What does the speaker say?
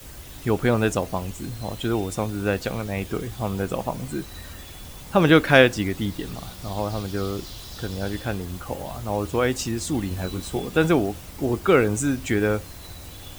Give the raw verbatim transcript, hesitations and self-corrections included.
有朋友在找房子哦，就是我上次在讲的那一对，他们在找房子，他们就开了几个地点嘛，然后他们就可能要去看林口啊，然后我说，哎、欸，其实树林还不错，但是我我个人是觉得